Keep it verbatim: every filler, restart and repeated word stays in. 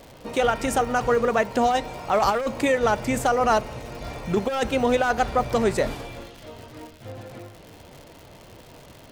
লাঠি চালনা কৰিবলৈ বাধ্য হয় আৰু আৰক্ষীৰ লাঠি চালনাত দুগৰাকী মহিলা আঘাতপ্ৰাপ্ত হৈছে।